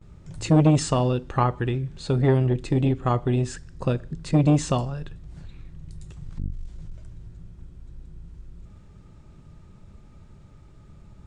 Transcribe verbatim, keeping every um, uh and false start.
two D solid property. So here under two D properties, click two D solid.